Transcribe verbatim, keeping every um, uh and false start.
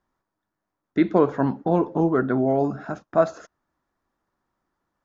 People from all over the world have passed through.